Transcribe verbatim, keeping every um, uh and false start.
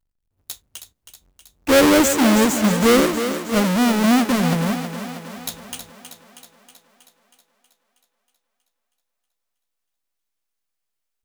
Kérésìmesì dé, ọdún onígbàgbọ́.